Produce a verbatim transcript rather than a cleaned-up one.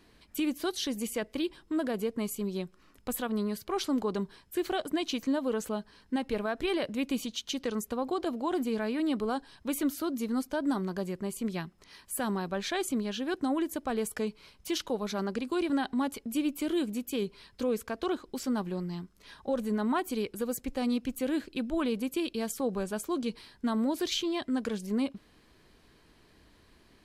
девятьсот шестьдесят три многодетные семьи. По сравнению с прошлым годом цифра значительно выросла. На первое апреля две тысячи четырнадцатого года в городе и районе была восемьсот девяносто одна многодетная семья. Самая большая семья живет на улице Полесской. Тишкова Жанна Григорьевна – мать девятерых детей, трое из которых усыновленные. Орденом матери за воспитание пятерых и более детей и особые заслуги на Мозырщине награждены